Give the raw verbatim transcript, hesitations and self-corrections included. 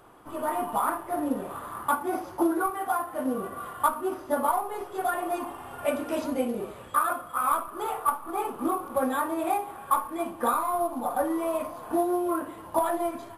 के बारे में बात करनी है, अपने स्कूलों में बात करनी है, अपनी सभाओं में इसके बारे में एजुकेशन देनी है। आप आपने अपने ग्रुप बनाने हैं, अपने गांव, मोहल्ले, स्कूल, कॉलेज